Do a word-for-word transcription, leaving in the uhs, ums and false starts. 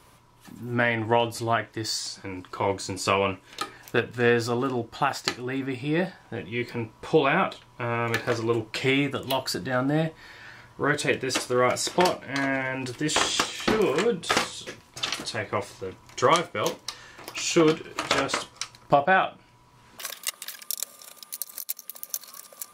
main rods like this and cogs and so on, that there's a little plastic lever here that you can pull out. Um, it has a little key that locks it down there. Rotate this to the right spot and this should take off the drive belt, should just pop out.